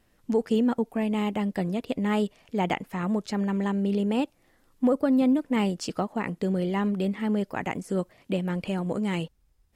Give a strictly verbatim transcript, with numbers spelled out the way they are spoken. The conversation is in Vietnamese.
Vũ khí mà Ukraine đang cần nhất hiện nay là đạn pháo một trăm năm mươi lăm mi-li-mét. Mỗi quân nhân nước này chỉ có khoảng từ mười lăm đến hai mươi quả đạn dược để mang theo mỗi ngày.